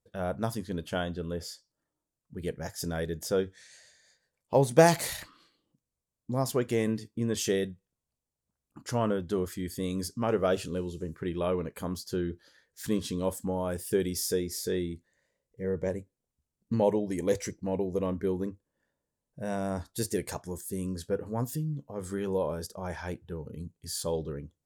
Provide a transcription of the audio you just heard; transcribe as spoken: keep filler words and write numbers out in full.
Uh, nothing's going to change unless we get vaccinated. So I was back last weekend in the shed trying to do a few things. Motivation levels have been pretty low when it comes to finishing off my thirty c c aerobatic model, the electric model that I'm building. Uh, just did a couple of things, but one thing I've realised I hate doing is soldering.